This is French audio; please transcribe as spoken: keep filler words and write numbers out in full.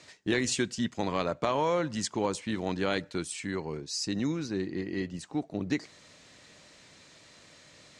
Éric Ciotti prendra la parole. Discours à suivre en direct sur CNews et, et, et discours qu'on déclenche.